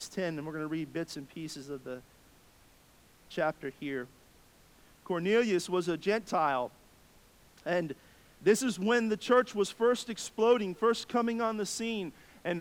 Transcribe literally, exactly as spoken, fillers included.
ten, and we're going to read bits and pieces of the chapter here. Cornelius was a Gentile, and this is when the church was first exploding, first coming on the scene. And